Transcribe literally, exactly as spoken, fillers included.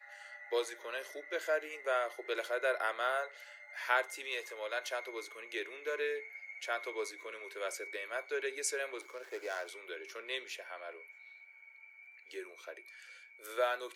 بازیکنای خوب بخرین و خب بالاخره در عمل هر تیمی احتمالاً چند تا بازیکن گرون داره، چند تا بازیکن متوسط قیمت داره، یه سری هم بازیکن خیلی ارزون داره، چون نمیشه همه رو گرون خرید. و نکته